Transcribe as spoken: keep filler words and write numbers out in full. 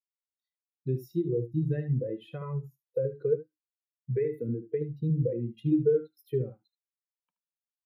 The seal was designed by Charles Talcott, based on a painting by Gilbert Stuart.